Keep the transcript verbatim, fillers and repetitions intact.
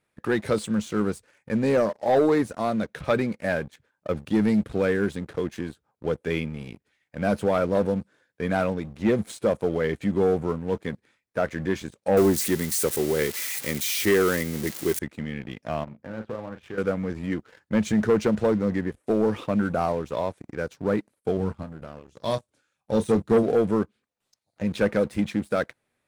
great customer service, and they are always on the cutting edge of giving players and coaches what they need. And that's why I love them. They not only give stuff away. If you go over and look at Doctor Dish, is always giving stuff away and sharing the, with the community. Um, and that's why I want to share them with you. Mention Coach Unplugged, they'll give you four hundred dollars off. That's right, four hundred dollars off. Also, go over and check out teach hoops dot